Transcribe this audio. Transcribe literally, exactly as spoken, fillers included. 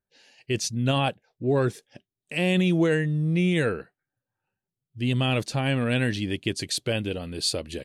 It's not worth anywhere near the amount of time or energy that gets expended on this subject.